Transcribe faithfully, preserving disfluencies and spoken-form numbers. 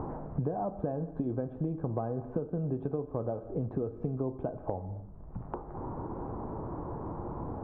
There are plans to eventually combine certain digital products into a single platform.